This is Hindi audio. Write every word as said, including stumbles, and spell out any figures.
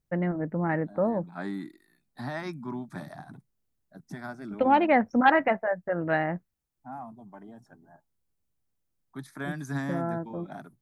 बने होंगे तुम्हारे तो। अरे भाई, है एक ग्रुप है यार, अच्छे खासे लोग तुम्हारी हैं। कैसा तुम्हारा कैसा चल रहा है? हाँ मतलब बढ़िया चल रहा है। कुछ फ्रेंड्स हैं, अच्छा देखो तो यार,